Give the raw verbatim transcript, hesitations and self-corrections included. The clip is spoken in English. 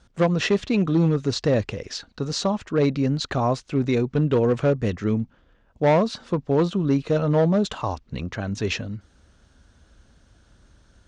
From the shifting gloom of the staircase to the soft radiance cast through the open door of her bedroom was, for poor Zuleika, an almost heartening transition.